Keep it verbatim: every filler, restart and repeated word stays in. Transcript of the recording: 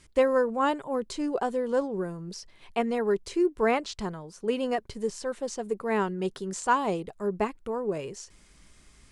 There were one or two other little rooms, and there were two branch tunnels leading up to the surface of the ground, making side or back doorways.